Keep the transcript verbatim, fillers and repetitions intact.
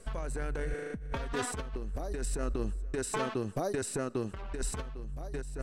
fazendo aí, vai descendo, vai descendo, descendo, vai descendo, descendo, vai descendo.